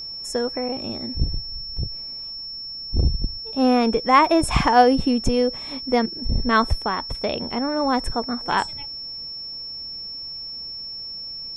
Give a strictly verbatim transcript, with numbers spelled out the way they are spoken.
Silver and and that is how you do the mouth flap thing. I don't know why it's called mouth flap.